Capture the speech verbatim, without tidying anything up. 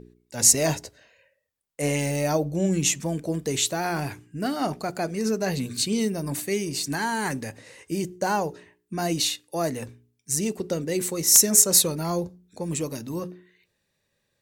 tá certo? É, alguns vão contestar, não, com a camisa da Argentina não fez nada e tal, mas olha, Zico também foi sensacional como jogador.